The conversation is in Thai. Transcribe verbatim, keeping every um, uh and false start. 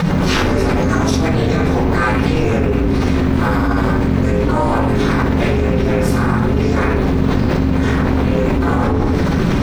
คือจะทำช่วยในเรื่องของการให้เงินเงินก้อนนะคะเป็นเงินเดือนสามเดือนนะคะเงินก้อน